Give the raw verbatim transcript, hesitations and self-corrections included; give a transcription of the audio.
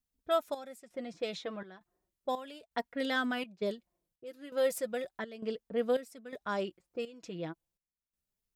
ഇലക്ട്രോഫോറസിസിന് ശേഷമുള്ള poly acrylamide gel irreversible അല്ലെങ്കിൽ reversible ആയി സ്റ്റെയിൻ ചെയ്യാം.